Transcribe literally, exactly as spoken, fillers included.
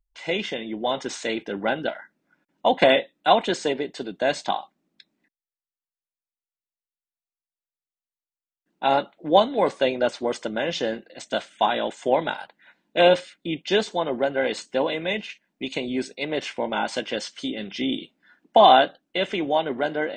location you want to save the render. Okay, I'll just save it to the desktop. Uh, one more thing that's worth to mention is the file format. If you just want to render a still image, we can use image formats such as P N G. But if we want to render